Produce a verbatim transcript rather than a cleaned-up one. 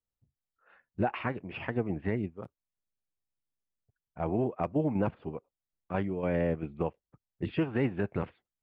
لا، حاجه مش حاجه بن زايد بقى. ابوه ابوهم نفسه بقى. ايوه بالظبط. الشيخ زايد ذات نفسه.